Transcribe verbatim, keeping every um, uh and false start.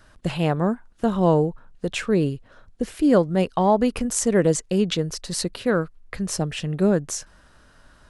The hammer, the hoe, the tree, the field may all be considered as agents to secure consumption goods.